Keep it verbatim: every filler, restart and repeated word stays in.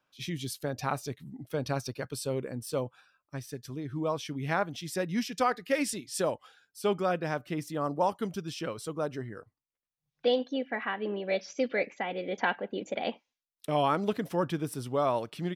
she was just fantastic, fantastic episode. And so I said to Leah, who else should we have? And she said, you should talk to Casey. So, so glad to have Casey on. Welcome to the show. So glad you're here. Thank you for having me, Rich. Super excited to talk with you today. Oh, I'm looking forward to this as well. Communi-